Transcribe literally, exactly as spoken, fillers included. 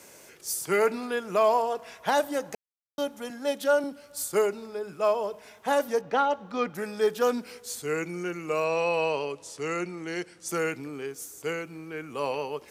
Certainly, Lord, have you got good religion? Certainly, Lord, have you got good religion? Certainly, Lord, certainly, certainly, certainly, Lord.